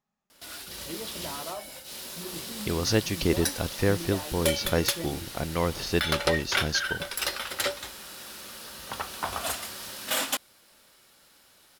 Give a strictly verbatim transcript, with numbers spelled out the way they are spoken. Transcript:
He was educated at Fairfield Boys High School and North Sydney Boys High School.